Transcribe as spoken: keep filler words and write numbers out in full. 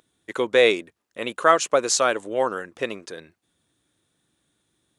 Dick obeyed, and he crouched by the side of Warner and Pennington.